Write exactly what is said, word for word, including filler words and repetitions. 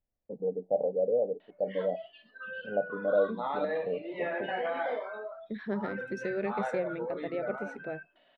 pues lo desarrollaré a ver qué tal me va en la primera edición por, por Zoom. Estoy seguro que sí, me encantaría participar.